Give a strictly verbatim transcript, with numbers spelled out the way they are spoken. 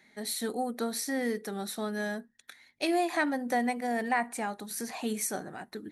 的食物都是怎么说呢？因为他们的那个辣椒都是黑色的嘛，对不对？